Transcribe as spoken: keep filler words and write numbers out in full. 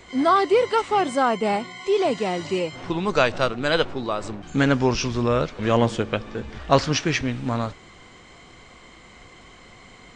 Nadir Qafarzadə dilə gəldi. Pulumu qaytarın, mənə də pul lazım. Mənə borcludular, yalan söhbətdir. altmış beş min manat.